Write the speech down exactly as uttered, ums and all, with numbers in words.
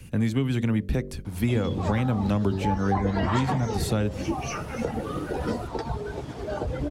And these movies are going to be picked via random number generator. And the reason I've decided...